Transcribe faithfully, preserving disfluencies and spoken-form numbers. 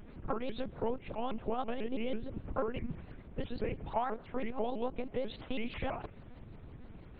Party's approach on twelve and it is hurting. This is a par three hole. Look at this tee shot.